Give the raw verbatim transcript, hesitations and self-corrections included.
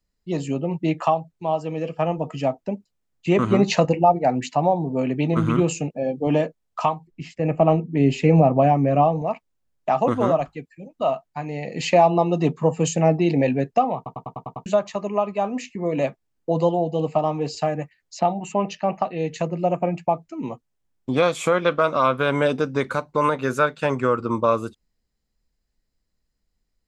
geziyordum. Bir kamp malzemeleri falan bakacaktım. Hı Cep yeni hı. çadırlar gelmiş, tamam mı böyle? Hı Benim hı. biliyorsun e, böyle kamp işlerine falan bir şeyim var. Bayağı merakım var. Ya Hı hobi hı. olarak yapıyorum da hani şey anlamda değil, profesyonel değilim elbette ama güzel çadırlar gelmiş ki böyle odalı odalı falan vesaire. Sen bu son çıkan ta- e, çadırlara falan hiç baktın mı? Ya şöyle ben A V M'de Decathlon'a gezerken gördüm bazı